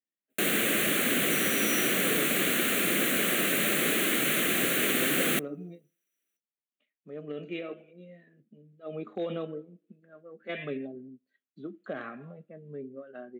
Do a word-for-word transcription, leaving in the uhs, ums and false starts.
Mấy ông lớn kia ông ấy ông ấy khôn, ông ấy ông khen mình là dũng cảm, khen mình gọi là gì